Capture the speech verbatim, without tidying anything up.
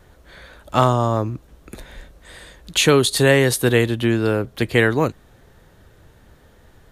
um, chose today as the day to do the, the catered lunch.